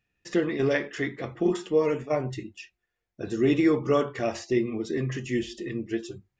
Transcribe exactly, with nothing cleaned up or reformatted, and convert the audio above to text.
Western Electric a post-war advantage, as radio broadcasting was introduced in Britain.